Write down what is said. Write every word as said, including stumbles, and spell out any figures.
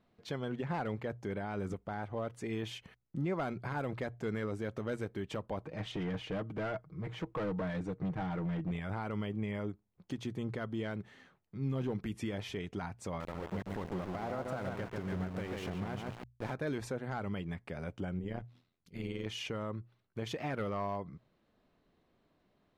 mert ugye három kettőre áll ez a párharc, és nyilván három kettőnél azért a vezető csapat esélyesebb, de még sokkal jobb a helyzet, mint három egynél. három egynél kicsit inkább ilyen nagyon pici esélyt látsz arra, hogy megfordul a párharc, három kettőnél már teljesen más, de hát először három egynek kellett lennie, és, de és erről a